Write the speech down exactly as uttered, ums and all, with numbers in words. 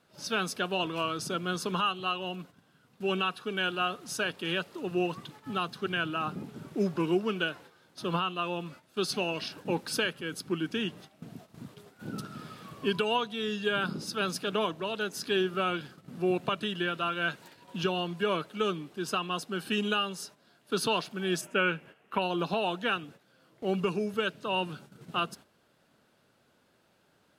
svenska valrörelse, men som handlar om vår nationella säkerhet och vårt nationella oberoende, som handlar om försvars- och säkerhetspolitik. Idag i Svenska Dagbladet skriver vår partiledare Jan Björklund tillsammans med Finlands försvarsminister Carl Hagen om behovet av att